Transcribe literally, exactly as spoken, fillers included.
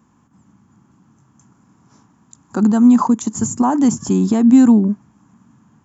когда мне хочется сладостей я беру